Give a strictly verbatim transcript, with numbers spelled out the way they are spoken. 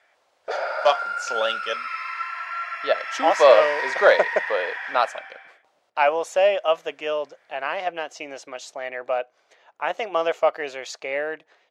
Fucking Slankin. Yeah, Chufa also, is great, but not Slankin. I will say, of the guild, and I have not seen this much slander, but I think motherfuckers are scared